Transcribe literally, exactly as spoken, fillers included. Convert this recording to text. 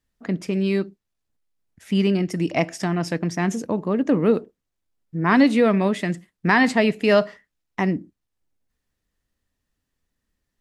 continue feeding into the external circumstances, or go to the root. Manage your emotions, manage how you feel, and